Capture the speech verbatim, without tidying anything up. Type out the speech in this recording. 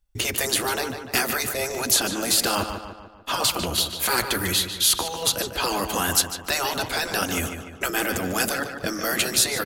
Keep things running, everything would suddenly stop. Hospitals, factories, schools, and power plants, they all depend on you. No matter the weather, emergency, or